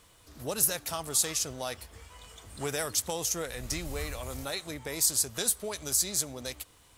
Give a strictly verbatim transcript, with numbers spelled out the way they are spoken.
What is that conversation like with Erik Spoelstra and D. Wade on a nightly basis at this point in the season when they